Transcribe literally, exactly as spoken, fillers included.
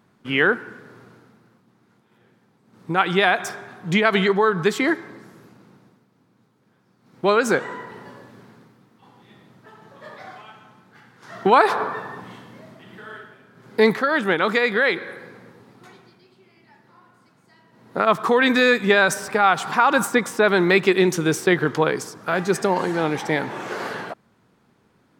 Year? Not yet. Do you have a word this year? What is it? What? Encouragement. Encouragement. Okay, great. According to, yes, gosh, how did six seven make it into this sacred place? I just don't even understand.